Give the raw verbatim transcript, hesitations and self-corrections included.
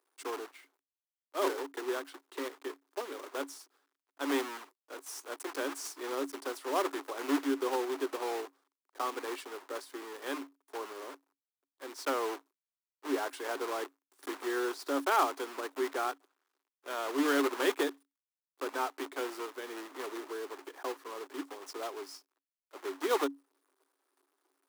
shortage. Oh, yeah. Okay, we actually can't get formula. That's, I mean, that's that's intense. You know, it's intense for a lot of people. And we did the whole, we did the whole combination of breastfeeding and formula. And so we actually had to, like, figure stuff out. And, like, we got, uh, we were able to make it, but not because of any, you know, we were able to get help from other people. And so that was a big deal. But